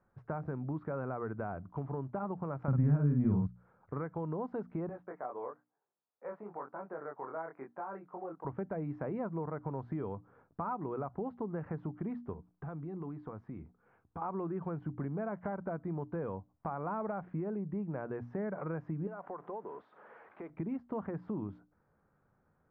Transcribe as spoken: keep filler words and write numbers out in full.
estás en busca de la verdad, confrontado con la santidad de Dios, reconoces que eres pecador, es importante recordar que tal y como el profeta Isaías lo reconoció, Pablo, el apóstol de Jesucristo, también lo hizo así. Pablo dijo en su primera carta a Timoteo, palabra fiel y digna de ser recibida por todos, que Cristo Jesús